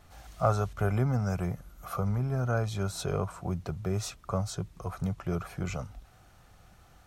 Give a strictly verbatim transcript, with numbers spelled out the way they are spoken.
As a preliminary, familiarize yourself with the basic concept of nuclear fusion.